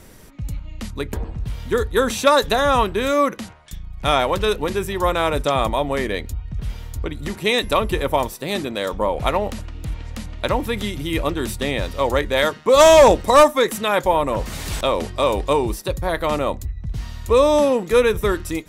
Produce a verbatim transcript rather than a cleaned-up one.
Like, you're you're shut down, dude. All right, when does when does he run out of time? I'm waiting. But you can't dunk it if I'm standing there, bro. I don't I don't think he he understands. Oh, right there. Boom! Perfect snipe on him. Oh, oh, oh, step back on him. Boom! Good at thirteen.